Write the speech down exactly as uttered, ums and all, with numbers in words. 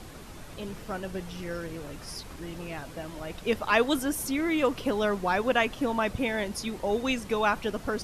in front of a jury, like, screaming at them, like, if I was a serial killer, why would I kill my parents? You always go after the person